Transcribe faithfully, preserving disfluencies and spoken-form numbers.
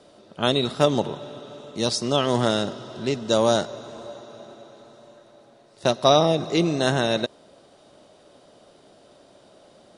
عن الخمر يصنعها للدواء، فقال إنها